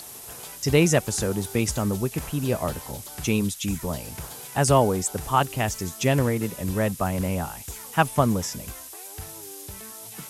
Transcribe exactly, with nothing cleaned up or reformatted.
Today's episode is based on the Wikipedia article, James G. Blaine. As always, the podcast is generated and read by an A I. Have fun listening.